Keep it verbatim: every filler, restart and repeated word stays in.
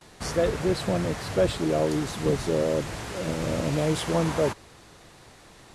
This one especially always was a, a nice one, but